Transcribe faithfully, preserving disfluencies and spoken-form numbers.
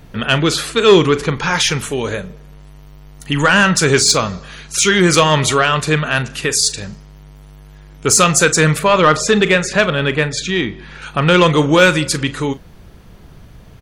and was filled with compassion for him. He ran to his son, threw his arms around him, and kissed him. The son said to him, "Father, I've sinned against heaven and against you. I'm no longer worthy to be called